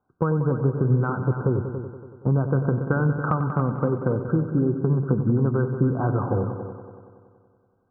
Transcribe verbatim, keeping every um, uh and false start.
explains that this is not the case, and that their concerns come from a place of appreciation for the university as a whole.